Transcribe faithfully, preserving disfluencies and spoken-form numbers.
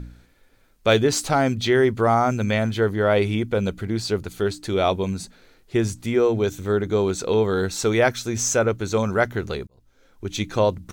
By this time, Jerry Braun, the manager of Uriah Heep and the producer of the first two albums, his deal with Vertigo was over, so he actually set up his own record label, which he called